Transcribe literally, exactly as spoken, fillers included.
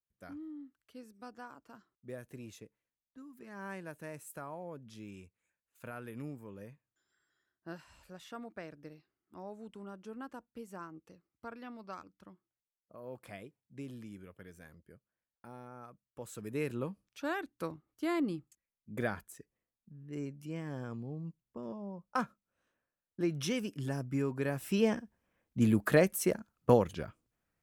Mm, che sbadata. Beatrice, dove hai la testa oggi? Fra le nuvole? Eh, lasciamo perdere. Ho avuto una giornata pesante. Parliamo d'altro. Ok, del libro per esempio. Uh, posso vederlo? Certo, tieni. Grazie. Vediamo un po'. Ah, leggevi la biografia di Lucrezia Borgia.